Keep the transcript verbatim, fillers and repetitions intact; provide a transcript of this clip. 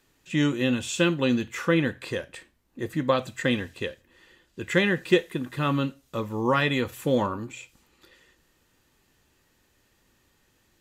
you in assembling the trainer kit, if you bought the trainer kit. The trainer kit can come in a variety of forms.